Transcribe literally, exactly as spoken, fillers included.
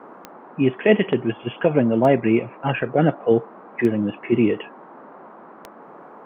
He is credited with discovering the library of Ashurbanipal during this period.